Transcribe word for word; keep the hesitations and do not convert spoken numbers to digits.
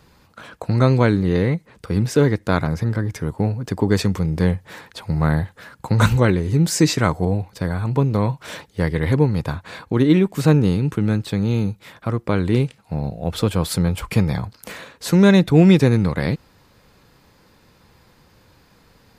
건강관리에 더 힘써야겠다라는 생각이 들고, 듣고 계신 분들 정말 건강관리에 힘쓰시라고 제가 한 번 더 이야기를 해봅니다. 우리 일육구사 님 불면증이 하루빨리 어, 없어졌으면 좋겠네요. 숙면에 도움이 되는 노래